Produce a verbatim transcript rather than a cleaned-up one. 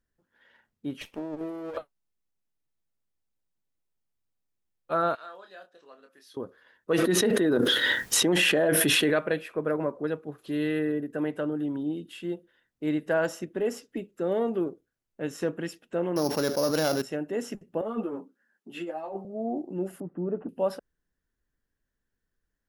E, tipo, a, a olhar até o lado da pessoa. Pode ter certeza. Se um chefe chegar para te cobrar alguma coisa porque ele também está no limite, ele está se precipitando, eh, se precipitando não, falei a palavra errada, se antecipando de algo no futuro que possa